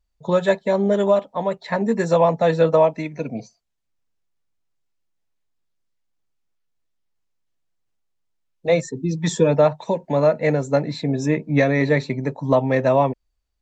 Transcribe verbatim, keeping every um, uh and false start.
korkulacak yanları var ama kendi dezavantajları da var diyebilir miyiz? Neyse biz bir süre daha korkmadan en azından işimizi yarayacak şekilde kullanmaya devam